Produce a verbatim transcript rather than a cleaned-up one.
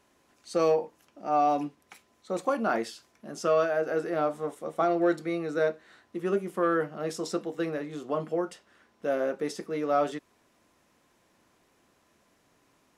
So um, so it's quite nice. And so as, as you know, for, for final words being is that if you're looking for a nice little simple thing that uses one port that basically allows you